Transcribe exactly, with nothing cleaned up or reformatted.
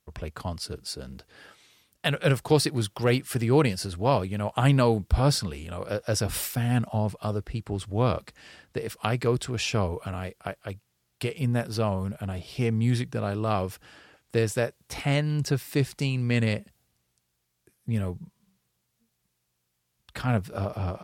or play concerts. And, and, and of course, it was great for the audience as well. You know, I know personally, you know, as a fan of other people's work, that if I go to a show and I, I, I get in that zone and I hear music that I love, there's that ten to fifteen minute, you know, kind of uh, uh,